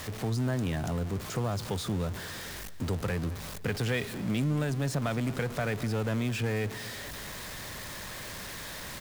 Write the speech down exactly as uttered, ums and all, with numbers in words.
poznania, alebo čo vás posúva dopredu? Pretože minule sme sa bavili pred pár epizódami, že